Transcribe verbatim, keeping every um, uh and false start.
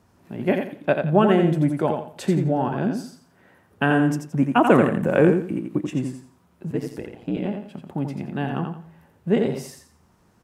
There you go. At one end we've got two wires, and the other end though, which is this bit here, which I'm pointing at now, this